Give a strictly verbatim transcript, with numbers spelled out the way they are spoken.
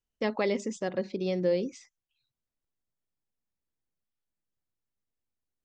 ¿A cuáles se está refiriendo Is?